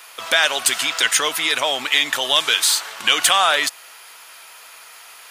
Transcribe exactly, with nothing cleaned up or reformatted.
battled to keep their trophy at home in Columbus. No ties.